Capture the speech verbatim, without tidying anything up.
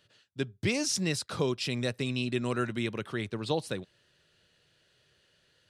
the business coaching that they need in order to be able to create the results they want.